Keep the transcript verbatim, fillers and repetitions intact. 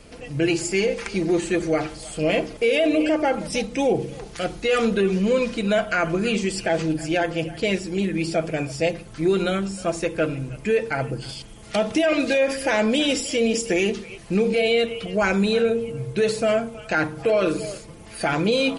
blessés qui recevoir soin et nous capable dire tout en termes de monde qui dans abri jusqu'à aujourd'hui a quinze mille huit cent trente-cinq, yo dans cent cinquante-deux abris. En termes de familles sinistrées, nous gagnons trois mille deux cent quatorze familles